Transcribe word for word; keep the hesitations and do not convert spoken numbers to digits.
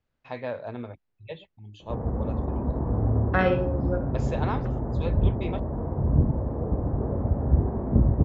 حاجة أنا ما باحبهاش، أنا مش هاروح ولا أدخل ولا أي حاجة. ايوه بالظبط. بس أنا عاوز أسألك سؤال، دول بيمشّوا